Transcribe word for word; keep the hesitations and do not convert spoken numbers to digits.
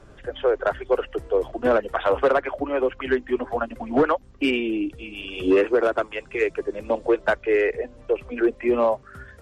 descenso de tráfico respecto de junio del año pasado. Es verdad que junio de dos mil veintiuno fue un año muy bueno y, y es verdad también que, que teniendo en cuenta que en dos mil veintiuno